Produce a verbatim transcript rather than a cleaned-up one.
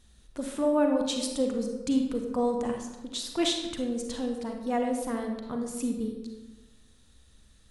The floor on which he stood was deep with gold dust, which squished between his toes like yellow sand on a sea beach.